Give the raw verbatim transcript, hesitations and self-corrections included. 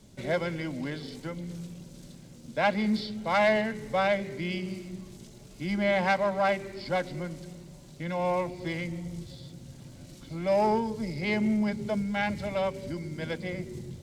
Heavenly wisdom, that inspired by thee, he may have a right judgment in all things. Clothe him with the mantle of humility,